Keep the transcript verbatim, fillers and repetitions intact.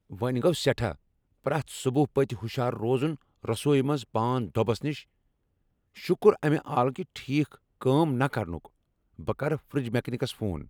وۄنۍ گوٚو سٮ۪ٹھاہ پرٛٮ۪تھ صُبح پتہِ ہُشار روزُن رسویہِ منز پان دۄبس نِش۔ شُکر امہِ آلٕكہِ ٹھیكھ كٲم نہٕ كرنُک ۔ بہٕ کرٕ فرج میكنِكس فون ۔